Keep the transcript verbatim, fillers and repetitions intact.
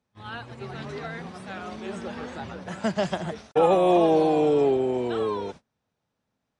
With these on tour, so this is the first time I've Oh.